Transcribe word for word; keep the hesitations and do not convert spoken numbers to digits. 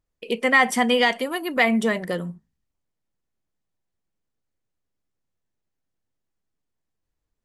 इतना अच्छा नहीं गाती हूँ मैं कि बैंड ज्वाइन करूँ।